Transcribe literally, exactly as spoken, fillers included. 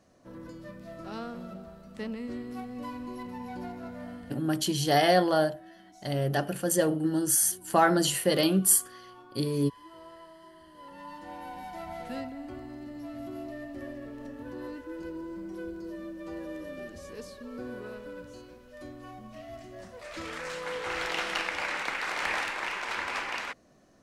uma tigela, é, dá para fazer algumas formas diferentes e